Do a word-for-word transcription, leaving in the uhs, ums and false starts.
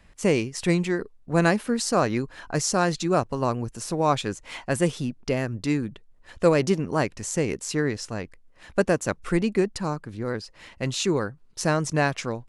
Say, stranger, when I first saw you, I sized you up along with the Siwashes as a heap damn dude, though I didn't like to say it serious-like. But that's a pretty good talk of yours, and sure, sounds natural.